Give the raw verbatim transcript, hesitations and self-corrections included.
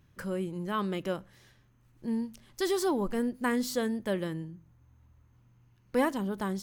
可以，你知道每个，嗯，这就是我跟单身的人，不要讲说单